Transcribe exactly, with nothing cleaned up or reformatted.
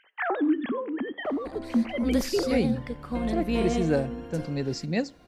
Será que precisa tanto medo assim mesmo?